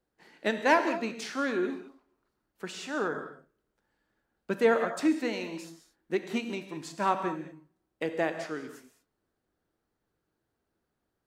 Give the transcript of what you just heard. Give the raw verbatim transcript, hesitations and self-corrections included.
And that would be true for sure. But there are two things that keep me from stopping at that truth.